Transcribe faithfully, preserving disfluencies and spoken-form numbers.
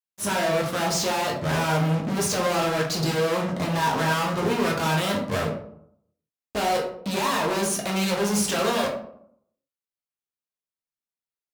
It's not over for us yet. Um, we still have a lot of work to do in that round, but we work on it. Right. But yeah, it was, I mean, it was a struggle